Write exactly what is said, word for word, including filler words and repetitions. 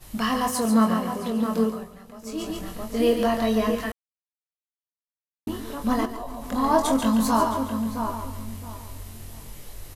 भालासोलमा भएको जुन दुर्घटनापछि रेलबाट यात्रा मलाई भ छुटाउँछ